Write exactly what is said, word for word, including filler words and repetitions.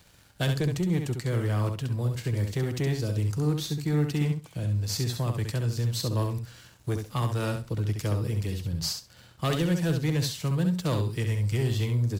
and continue to carry out monitoring activities that include security and ceasefire mechanisms along with other political engagements. Our Yemen has been instrumental in engaging the